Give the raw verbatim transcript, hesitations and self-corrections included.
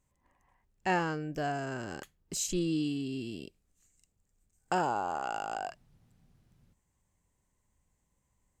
and uh, she uh